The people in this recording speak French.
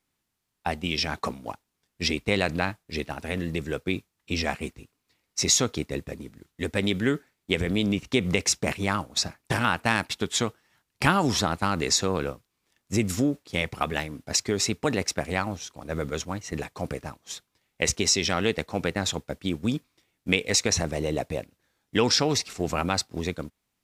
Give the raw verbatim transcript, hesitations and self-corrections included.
à des gens comme moi. J'étais là-dedans, j'étais en train de le développer et j'ai arrêté. C'est ça qui était le panier bleu. Le panier bleu, il avait mis une équipe d'expérience, hein, trente ans, puis tout ça. Quand vous entendez ça, là, dites-vous qu'il y a un problème, parce que ce n'est pas de l'expérience qu'on avait besoin, c'est de la compétence. Est-ce que ces gens-là étaient compétents sur le papier? Oui, mais est-ce que ça valait la peine? L'autre chose qu'il faut vraiment se poser comme